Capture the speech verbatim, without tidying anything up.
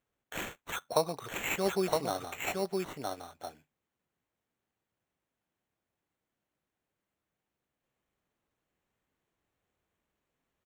작화가 그렇게 쉬워 보이진 않아. 쉬워 보이진 않아, 난.